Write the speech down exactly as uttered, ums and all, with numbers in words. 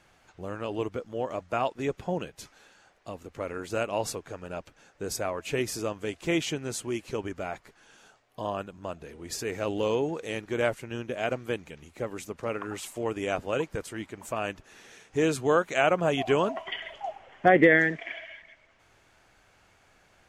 learn a little bit more about the opponent of the Predators. That also coming up this hour. Chase is on vacation this week. He'll be back on Monday. We say hello and good afternoon to Adam Vingan. He covers the Predators for The Athletic. That's where you can find his work. Adam, how you doing? Hi, Darren.